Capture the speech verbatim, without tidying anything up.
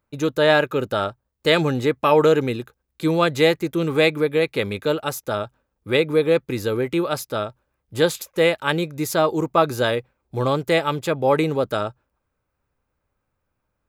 ज्यो तयार करता ते म्हणजे पावडर मिल्क किंवा जे तितून वेगवेगळे कॅमिकल आसता वेगवेगळे प्रिजर्वेटीव आसता जस्ट ते आनीक दिसा उरपाक जाय म्हणोन ते आमच्या बॉडीन वता